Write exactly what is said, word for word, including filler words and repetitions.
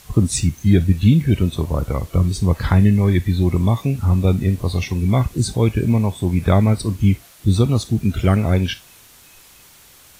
Prinzip, wie er bedient wird und so weiter. Da müssen wir keine neue Episode machen, haben wir im Irgendwasser schon gemacht, ist heute immer noch so wie damals und die besonders guten Klangeigenschaften